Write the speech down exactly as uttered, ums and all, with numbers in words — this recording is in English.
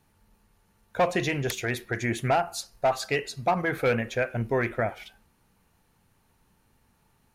Cottage industries produce mats, baskets, bamboo furniture and buricraft.